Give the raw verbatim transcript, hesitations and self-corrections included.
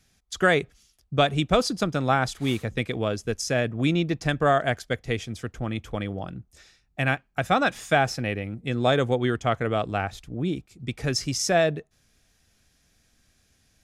It's great. But he posted something last week, I think it was, that said, we need to temper our expectations for twenty twenty-one. And I, I found that fascinating in light of what we were talking about last week, because he said,